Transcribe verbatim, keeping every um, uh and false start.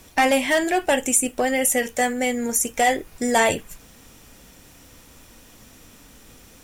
Alejandro participó en el certamen musical "Live!